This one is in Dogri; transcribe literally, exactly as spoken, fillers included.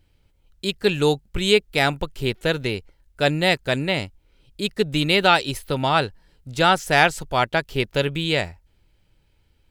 इक लोकप्रिय कैंप खेतर दे कन्नै-कन्नै इक दिनै दा इस्तेमाल जां सैर-सपाटा खेतर बी ऐ।